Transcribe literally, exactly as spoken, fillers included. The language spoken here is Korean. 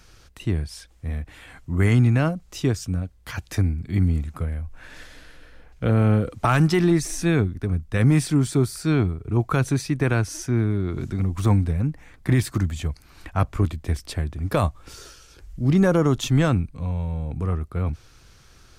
tears. 예, rain이나 tears나 같은 의미일 거예요. 어, 반젤리스, 그다음에 데미스 루소스, 로카스 시데라스 등으로 구성된 그리스 그룹이죠. 아프로디테스 차일드. 그러니까 우리나라로 치면 어, 뭐라 그럴까요?